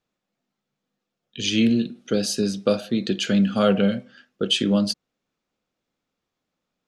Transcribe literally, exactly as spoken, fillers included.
Gilles presses Buffy to train harder, but she wants